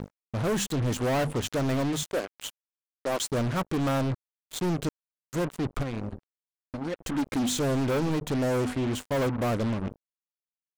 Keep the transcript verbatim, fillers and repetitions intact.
The host and his wife were standing on the steps, whilst the unhappy man seemed to be in dreadful pain, and yet to be concerned only to know if he was followed by the monk.